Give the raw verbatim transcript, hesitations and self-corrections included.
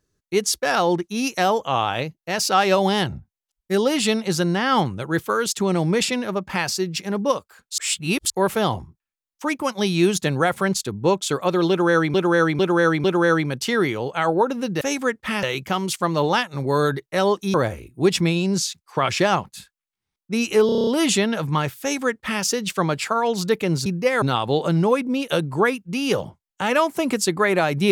It's spelled E L I S I O N. Elision is a noun that refers to an omission of a passage in a book, or film. Frequently used in reference to books or other literary, literary, literary, literary material, our word of the day favorite passage comes from the Latin word elire, which means crush out. The elision of my favorite passage from a Charles Dickens novel annoyed me a great deal. I don't think it's a great idea